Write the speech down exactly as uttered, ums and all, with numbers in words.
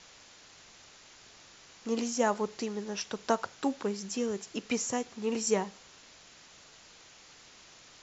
Нельзя вот именно, что так тупо сделать и писать нельзя.